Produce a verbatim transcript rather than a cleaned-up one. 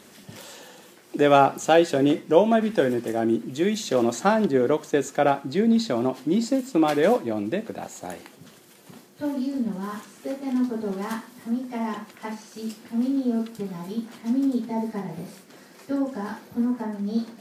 では最初にローマ人への手紙じゅういっ章のさんじゅうろく節からじゅうに章のに節までを読んでください。というのは、すべてのことが神から発し、神によってなり、神に至るからです。どうかこの神に